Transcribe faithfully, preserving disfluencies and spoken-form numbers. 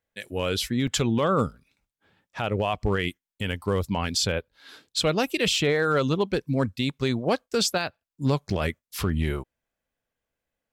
it was for you to learn how to operate in a growth mindset. So I'd like you to share a little bit more deeply, what does that look like for you?